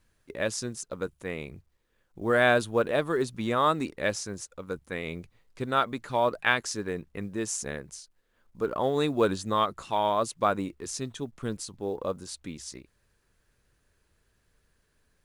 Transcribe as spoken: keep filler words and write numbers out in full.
the essence of a thing, whereas whatever is beyond the essence of a thing cannot be called accident in this sense, but only what is not caused by the essential principle of the species.